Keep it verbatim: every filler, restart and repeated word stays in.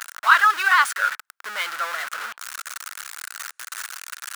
Why don't you ask her? Demanded old Anthony.